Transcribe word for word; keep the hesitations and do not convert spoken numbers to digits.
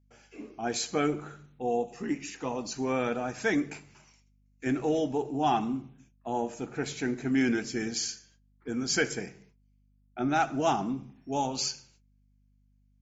I spoke or preached God's word, I think, in all but one of the Christian communities in the city. And that one was